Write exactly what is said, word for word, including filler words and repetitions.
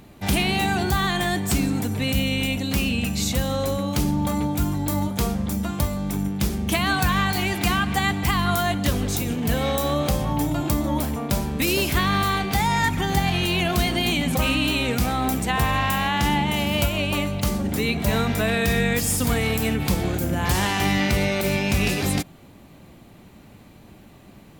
Carolina to the big league show. Cal Riley's got that power, don't you know? Behind the plate with his gear on tight, the big number swinging for the light.